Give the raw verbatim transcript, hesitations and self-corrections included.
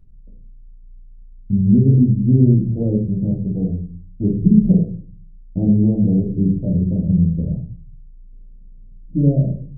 really, really close and comfortable with people on Rumble is probably something like that. Yeah.